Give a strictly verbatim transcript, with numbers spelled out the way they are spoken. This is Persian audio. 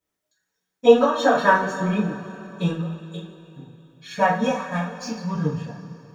انگار چهارشنبه‌سوری بود، انگار عید بود، شبیه همه چیز بود اون شب.